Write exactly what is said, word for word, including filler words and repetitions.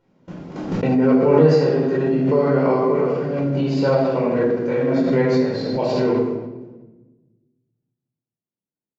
In the older sedentary people, the output of N T cells from the thymus glands is was low.